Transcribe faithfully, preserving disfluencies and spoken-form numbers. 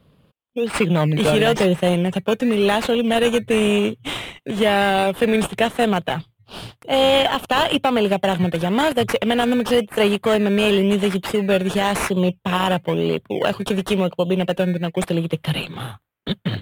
Συγγνώμη. Η χειρότερη θα είναι. Θα πω ότι μιλάς όλη μέρα για, τη... για φεμινιστικά θέματα. Ε, αυτά, είπαμε λίγα πράγματα για μας. Εντάξει, εμένα αν δεν με ξέρετε τραγικό, είμαι μια Ελληνίδα YouTuber διάσημη πάρα πολύ, που έχω και δική μου εκπομπή, να πετώ να την ακούσετε, λέγεται Κρίμα.